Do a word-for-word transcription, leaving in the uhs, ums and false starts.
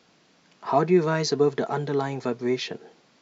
how do you rise above the underlying vibration